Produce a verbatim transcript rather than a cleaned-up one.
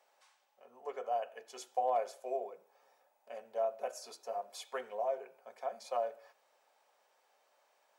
And look at that, it just fires forward, and uh, that's just um, spring loaded. Okay, so